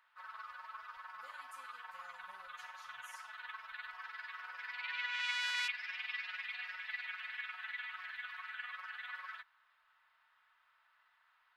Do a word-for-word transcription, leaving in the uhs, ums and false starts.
Then I take it there are no objections.